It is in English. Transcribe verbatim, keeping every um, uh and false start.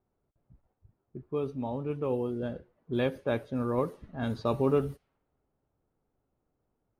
It was mounted over the left action rod and supported